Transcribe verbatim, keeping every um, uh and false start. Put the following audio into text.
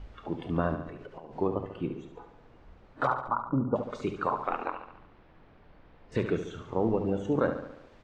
Jotkut mämpit alkoivat kiusata. Kappa udoksi kakara. Sekös rouvan ja suren?